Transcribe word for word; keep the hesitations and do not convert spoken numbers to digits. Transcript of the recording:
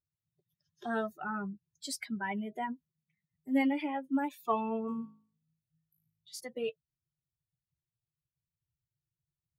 of um, just combining them. And then I have my phone, just a bit